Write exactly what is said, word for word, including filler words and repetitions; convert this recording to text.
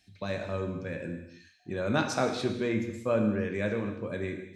play at home a bit and, you know, and that's how it should be for fun really. I don't wanna put any